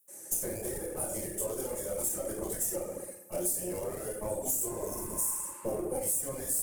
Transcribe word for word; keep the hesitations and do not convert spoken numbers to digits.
frente al director de la Unidad Nacional de Protección, al señor Augusto Rodríguez, por omisiones